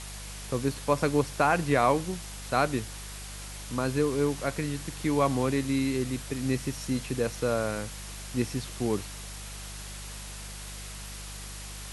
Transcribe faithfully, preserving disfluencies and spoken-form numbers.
Talvez tu possa gostar de algo, sabe? Mas eu, eu acredito que o amor, ele, ele necessite dessa, desse esforço.